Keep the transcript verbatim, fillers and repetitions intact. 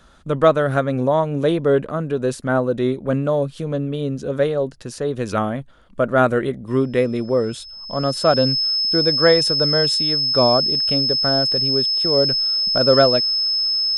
the brother having long labored under this malady, when no human means availed to save his eye, but rather it grew daily worse, on a sudden, through the grace of the mercy of God, it came to pass that he was cured by the relic